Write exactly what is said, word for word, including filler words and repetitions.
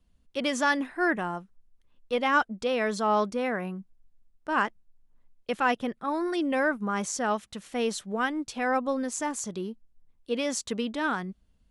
It is unheard of. It outdares all daring. But if I can only nerve myself to face one terrible necessity, it is to be done.